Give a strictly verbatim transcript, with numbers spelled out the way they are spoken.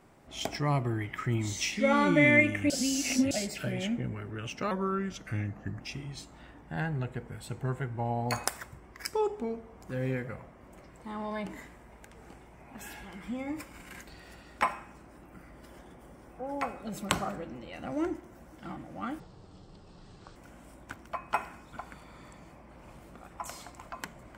Strawberry cream Strawberry cheese. Strawberry cream ice cream. Ice cream with real strawberries and cream cheese. And look at this, a perfect ball. Boop, boop. There you go. Now we'll make this one here. Oh, this one's harder than the other one. I don't know why.